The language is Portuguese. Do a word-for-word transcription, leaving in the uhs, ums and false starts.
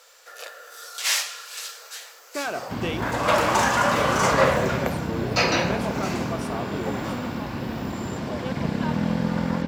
Cara, tem. tem, tem algumas coisas. Ele é mais focado no passado.